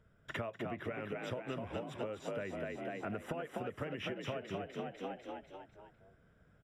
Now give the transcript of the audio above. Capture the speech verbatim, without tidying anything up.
The Cup will be crowned at Tottenham Hotspur Stadium, and the fight for the Premiership title